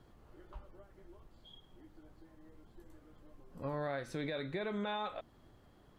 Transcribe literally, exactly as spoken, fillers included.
All right, so we got a good amount